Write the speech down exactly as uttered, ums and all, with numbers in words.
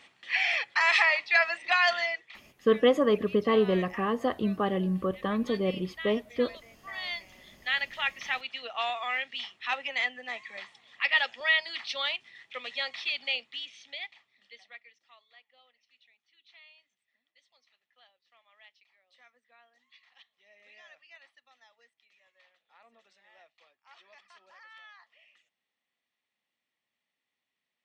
Travis Garland. Sorpresa dai proprietari della casa, impara l'importanza del rispetto. nine o'clock is how we do it, all R and B. How are we gonna end the night, Chris? I got a brand new joint from a young kid named B. Smith. This record is called Let Go and it's featuring two Chainz. This one's for the clubs, for all my ratchet girls. Travis Garland. yeah, yeah, we yeah. Gotta, we gotta sip on that whiskey together. I don't know if there's any left, but you're welcome to whatever's left.